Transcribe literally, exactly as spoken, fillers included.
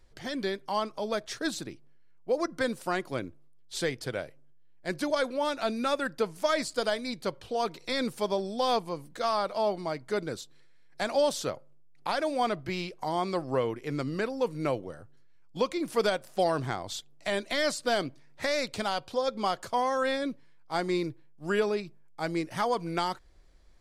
dependent on electricity. What would Ben Franklin say today? And do I want another device that I need to plug in for the love of God? Oh, my goodness. And also, I don't want to be on the road in the middle of nowhere looking for that farmhouse and ask them, hey, can I plug my car in? I mean, really? I mean, how obnoxious.